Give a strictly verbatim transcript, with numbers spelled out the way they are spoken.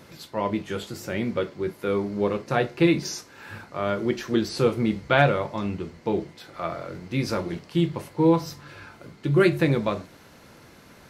It's probably just the same, but with the watertight case, uh, which will serve me better on the boat. Uh, these I will keep, of course. The great thing about